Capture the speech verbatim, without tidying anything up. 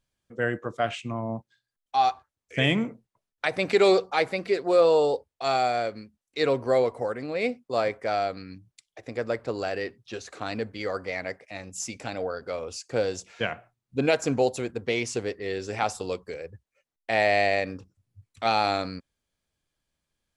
very professional uh, thing? I think it'll, I think it will, um, it'll grow accordingly. Like, um, I think I'd like to let it just kind of be organic and see kind of where it goes. Cause yeah, the nuts and bolts of it, the base of it is it has to look good. And, um,